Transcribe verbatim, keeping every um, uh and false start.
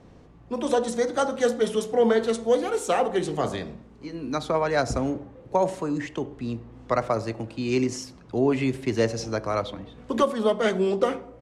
Não estou satisfeito por causa do que as pessoas prometem as coisas e elas sabem o que eles estão fazendo. E na sua avaliação, qual foi o estopim para fazer com que eles hoje fizessem essas declarações? Porque eu fiz uma pergunta